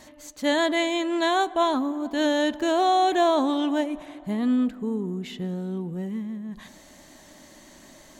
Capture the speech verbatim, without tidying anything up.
studying about that good old way, and who shall wear